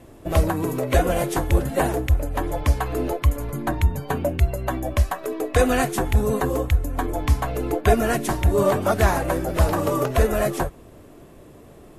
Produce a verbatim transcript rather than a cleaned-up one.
Pemela chupu, magari, pemela chupu.